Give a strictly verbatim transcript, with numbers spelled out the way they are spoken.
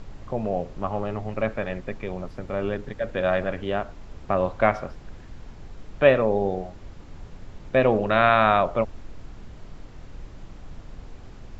como más o menos un referente que una central eléctrica te da energía para dos casas. Pero, pero una, pero